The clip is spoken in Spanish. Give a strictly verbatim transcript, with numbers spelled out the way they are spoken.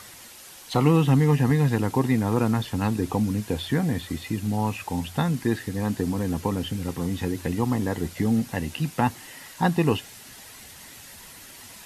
Saludos amigos y amigas de la Coordinadora Nacional de Comunicaciones y Sismos Constantes generan temor en la población de la provincia de Caylloma en la región Arequipa ante los